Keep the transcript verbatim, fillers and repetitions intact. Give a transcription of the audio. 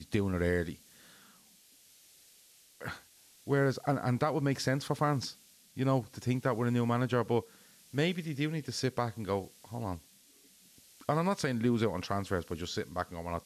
he's doing it early. Whereas, and, and that would make sense for fans, you know, to think that we're a new manager, but maybe they do need to sit back and go, hold on. And I'm not saying lose out on transfers, but just sitting back and going, we're not